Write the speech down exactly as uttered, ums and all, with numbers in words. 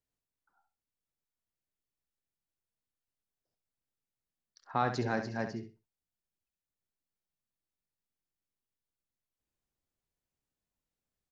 हाँ जी, हाँ जी, हाँ जी।